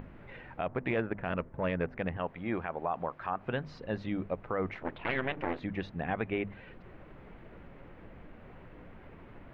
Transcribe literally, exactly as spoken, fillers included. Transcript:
Uh, put together the kind of plan that's going to help you have a lot more confidence as you approach retirement, or as you just navigate